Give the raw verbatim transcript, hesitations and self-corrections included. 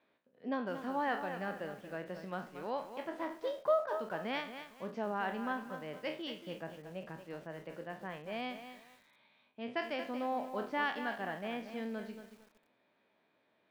なんだろう、爽やかになったような気がいたしますよ。やっぱ殺菌効果とかね、お茶はありますので、ぜひ生活にね、活用されてくださいね。えーさて、そのお茶、今からね、旬の時